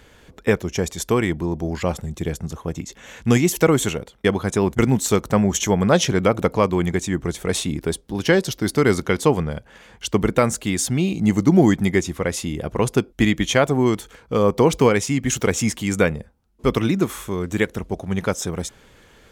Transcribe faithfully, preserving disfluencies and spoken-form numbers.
Эту часть истории было бы ужасно интересно захватить. Но есть второй сюжет. Я бы хотел вернуться к тому, с чего мы начали, да, к докладу о негативе против России. То есть получается, что история закольцованная, что британские СМИ не выдумывают негатив о России, а просто перепечатывают э, то, что о России пишут российские издания. Петр Лидов, директор по коммуникации в России,